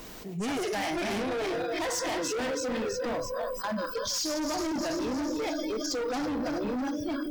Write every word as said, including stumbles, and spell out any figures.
ねえ、確かに言われてみると、あの液晶画面が見えません。液晶画面が見えません。